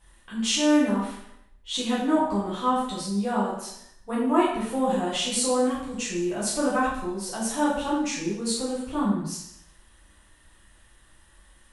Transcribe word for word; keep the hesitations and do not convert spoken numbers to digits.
And sure enough, she had not gone a half-dozen yards, when right before her she saw an apple tree as full of apples as her plum tree was full of plums.